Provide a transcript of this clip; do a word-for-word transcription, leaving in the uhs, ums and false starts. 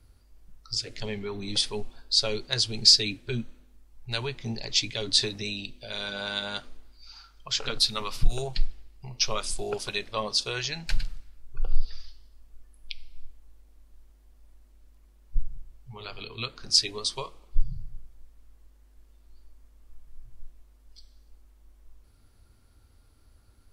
because they come in real useful. So as we can see, boot. Now we can actually go to the. Uh, I should go to number four. We'll try four for the advanced version. We'll have a little look and see what's what.